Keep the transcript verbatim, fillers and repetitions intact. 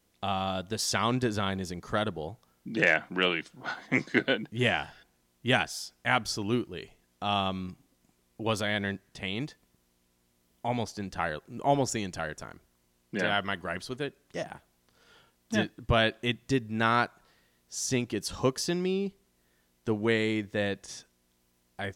Uh, the sound design is incredible. Yeah, really good. Yeah. Yes, absolutely. Um, was I entertained? Almost entire, almost the entire time. Yeah. Did I have my gripes with it? Yeah. Did, yeah. But it did not sink its hooks in me the way that I